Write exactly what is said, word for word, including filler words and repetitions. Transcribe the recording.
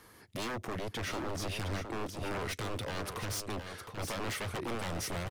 geopolitische Unsicherheiten, hohe Standortkosten und eine schwache Inlandslage